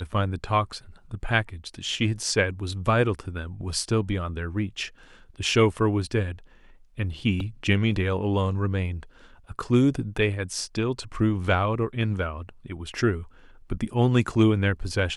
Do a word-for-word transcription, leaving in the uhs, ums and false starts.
to find the toxin. The package that she had said was vital to them was still beyond their reach. The chauffeur was dead, and he, Jimmie Dale, alone remained. A clue that they had still to prove valid or invalid. It was true, but the only clue in their possession.